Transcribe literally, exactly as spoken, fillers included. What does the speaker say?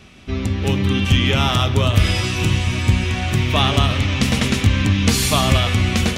Outro dia a água fala, fala.